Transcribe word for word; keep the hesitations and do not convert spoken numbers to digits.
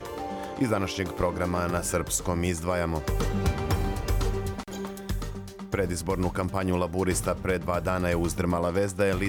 Iz današnjeg programa na srpskom izdvajamo. Predizbornu kampanju laburista pre dva dana je uzdrmala vest da je